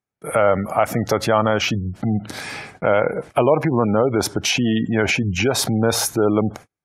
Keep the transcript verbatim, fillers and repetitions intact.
Um, I think Tatiana, she, uh, a lot of people don't know this, but she, you know, she just missed the Olymp